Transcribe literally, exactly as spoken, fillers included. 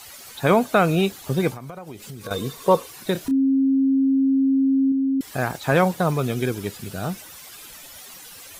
자유한국당이 거세게 반발하고 있습니다. 입법제 자, 자유한국당 한번 연결해 보겠습니다.